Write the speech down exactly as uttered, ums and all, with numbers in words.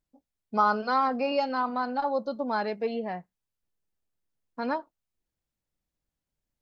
मानना आगे या ना मानना वो तो तुम्हारे पे ही है है ना।